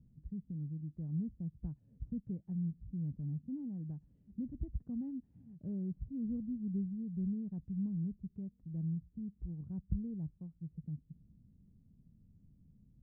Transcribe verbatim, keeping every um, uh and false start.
auditrices et nos auditeurs ne sachent pas ce qu'est Amnesty International, Alba. Mais peut-être quand même, euh, si aujourd'hui vous deviez donner rapidement une étiquette d'Amnesty pour rappeler la force de cette institution.